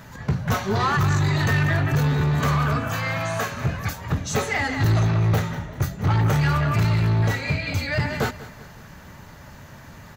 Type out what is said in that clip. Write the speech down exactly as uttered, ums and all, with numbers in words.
She said, look, what's your name, baby?